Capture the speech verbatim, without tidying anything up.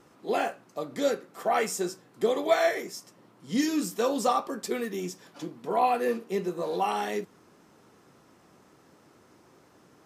let a good crisis go to waste. Use those opportunities to broaden into the lives